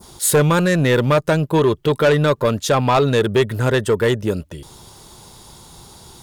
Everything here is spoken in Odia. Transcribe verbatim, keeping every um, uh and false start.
ସେମାନେ ନିର୍ମାତାଙ୍କୁ ଋତୁକାଳୀନ କଞ୍ଚାମାଲ ନିର୍ବିଘ୍ନରେ ଯୋଗାଇ ଦିଅନ୍ତି ।